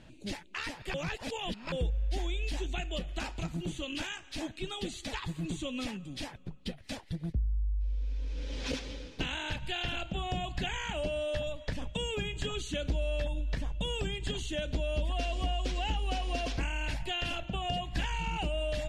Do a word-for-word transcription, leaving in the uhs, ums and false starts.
Ai como o índio vai botar pra funcionar o que não está funcionando? Acabou o caô, o índio chegou, o índio chegou, oh, oh, oh, oh, oh. Acabou o caô,